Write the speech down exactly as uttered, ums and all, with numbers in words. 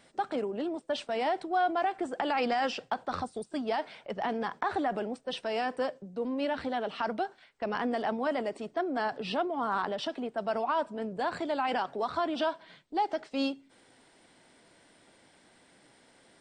تفتقر للمستشفيات ومراكز العلاج التخصصية، إذ أن أغلب المستشفيات دمر خلال الحرب، كما أن الأموال التي تم جمعها على شكل تبرعات من داخل العراق وخارجه لا تكفي